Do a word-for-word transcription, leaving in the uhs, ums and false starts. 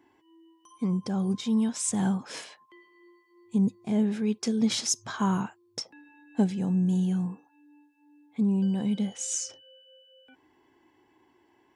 indulging yourself in every delicious part of your meal, and you notice